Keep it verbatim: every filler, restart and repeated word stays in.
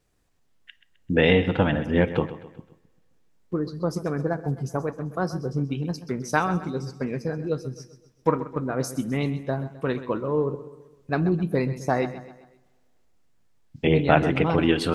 Ve, eso también es cierto. Por eso básicamente la conquista fue tan fácil. Los indígenas pensaban que los españoles eran dioses por, por la vestimenta, por el color. Eran muy diferentes a ellos. Ve, Venían parce, del qué mar. curioso